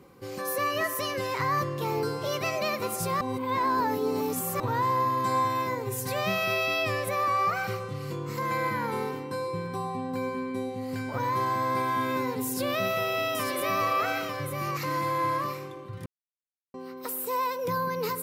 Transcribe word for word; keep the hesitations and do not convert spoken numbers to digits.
Say you'll see me again, even if it's just this wildest dreams I had. Wildest dreams I had. I said no one has